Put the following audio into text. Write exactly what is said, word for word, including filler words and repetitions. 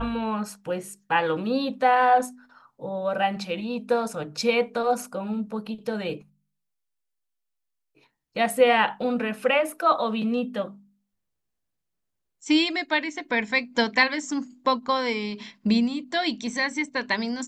pues palomitas o rancheritos o chetos con un poquito de, ya sea un refresco o vinito. Sí, me parece perfecto. Tal vez un poco de vinito y quizás si hasta también nos